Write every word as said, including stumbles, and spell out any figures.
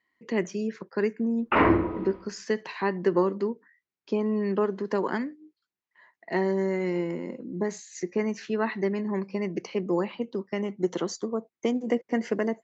الفكرة دي فكّرتني بقصة حد برضه كان برضه توأم، آآ بس كانت في واحدة منهم كانت بتحب واحد وكانت بتراسله، والتاني ده كان في بلد